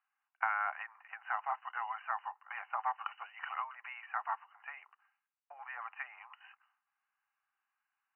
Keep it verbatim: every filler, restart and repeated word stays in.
uh, in, in South Africa, or South, yeah, South Africa, so you can only be South African team. All the other teams